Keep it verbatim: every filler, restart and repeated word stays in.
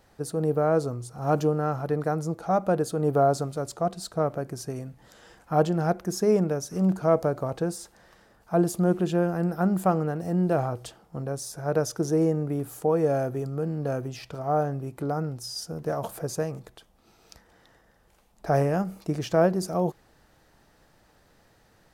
des Universums. Arjuna hat den ganzen Körper des Universums als Gotteskörper gesehen. Arjuna hat gesehen, dass im Körper Gottes alles Mögliche einen Anfang und ein Ende hat. Und das, er hat das gesehen wie Feuer, wie Münder, wie Strahlen, wie Glanz, der auch versenkt. Daher, die Gestalt ist auch